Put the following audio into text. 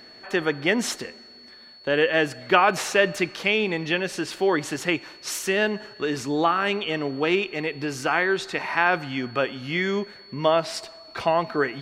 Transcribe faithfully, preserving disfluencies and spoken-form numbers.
against it. That as God said to Cain in Genesis four, he says, hey, sin is lying in wait and it desires to have you, but you must conquer it.